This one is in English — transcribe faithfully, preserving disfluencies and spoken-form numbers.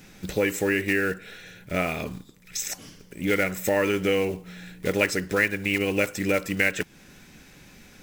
play for you here. Um, you go down farther, though. You got the likes like Brandon Nemo, lefty-lefty matchup.